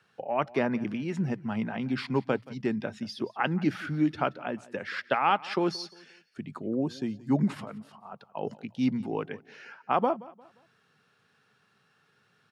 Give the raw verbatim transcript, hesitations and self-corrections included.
vor Ort gerne gewesen, hätte mal hineingeschnuppert, wie denn das sich so angefühlt hat, als der Startschuss für die große Jungfernfahrt auch gegeben wurde. Aber